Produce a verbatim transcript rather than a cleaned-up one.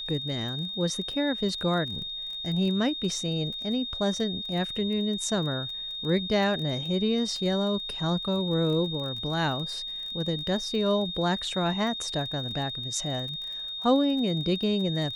good man was the care of his garden, and he might be seen any pleasant afternoon in summer, rigged out in a hideous yellow calico robe or blouse, with a dusty old black straw hat stuck on the back of his head, hoeing and digging in that